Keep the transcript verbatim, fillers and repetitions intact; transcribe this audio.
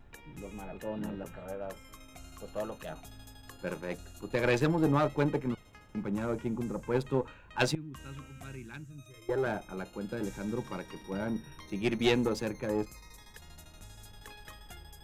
los maratones, las carreras, pues todo lo que hago. Perfecto. Pues te agradecemos de nueva cuenta que nos has acompañado aquí en Contrapuesto. Ha sido un gustazo, compadre, y láncense ahí a la, a la cuenta de Alejandro para que puedan seguir viendo acerca de esto.